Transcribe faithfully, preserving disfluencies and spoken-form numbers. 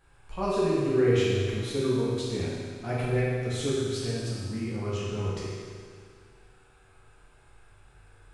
Positive duration of considerable extent. I connect the circumstance of re-eligibility.